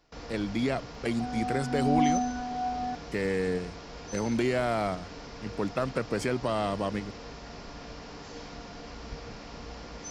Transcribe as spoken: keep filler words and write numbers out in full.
el día veintitrés de julio, que es un día importante, especial para pa mí.